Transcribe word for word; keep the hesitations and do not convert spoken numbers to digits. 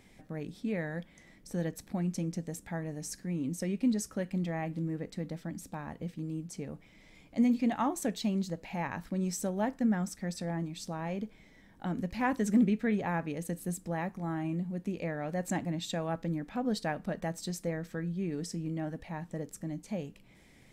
right here so that it's pointing to this part of the screen. So you can just click and drag to move it to a different spot if you need to. And then you can also change the path. When you select the mouse cursor on your slide, um, the path is going to be pretty obvious. It's this black line with the arrow. That's not going to show up in your published output. That's just there for you so you know the path that it's going to take.